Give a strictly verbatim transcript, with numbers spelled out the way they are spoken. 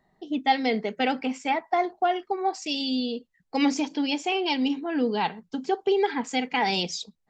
digitalmente, pero que sea tal cual como si, como si estuviesen en el mismo lugar. ¿Tú qué opinas acerca de eso?